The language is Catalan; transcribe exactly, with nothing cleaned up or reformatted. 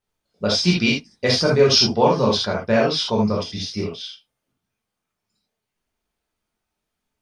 L'estípit és també el suport dels carpels com dels pistils.